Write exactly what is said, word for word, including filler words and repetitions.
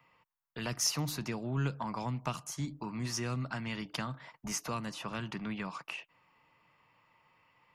L'action se déroule en grande partie au Muséum américain d'histoire naturelle de New York.